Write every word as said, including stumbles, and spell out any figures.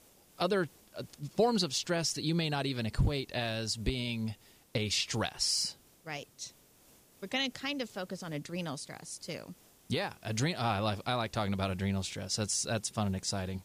other uh, forms of stress that you may not even equate as being a stress. Right. We're going to kind of focus on adrenal stress too. Yeah, adren- oh, I like I like talking about adrenal stress. That's that's fun and exciting.